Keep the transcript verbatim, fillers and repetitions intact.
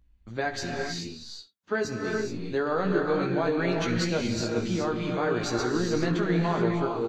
Vaccines. Presently, there are undergoing wide-ranging studies of the P R V virus as a rudimentary model for